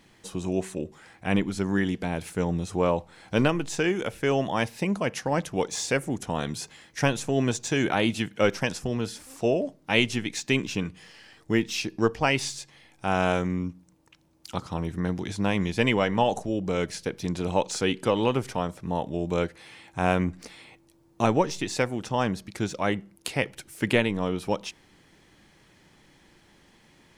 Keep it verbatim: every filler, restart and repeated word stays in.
This was awful, and it was a really bad film as well. And number two, a film I think I tried to watch several times, Transformers two, Age of uh, Transformers four, Age of Extinction, which replaced um, I can't even remember what his name is. Anyway, Mark Wahlberg stepped into the hot seat. Got a lot of time for Mark Wahlberg. Um, I watched it several times because I kept forgetting I was watching.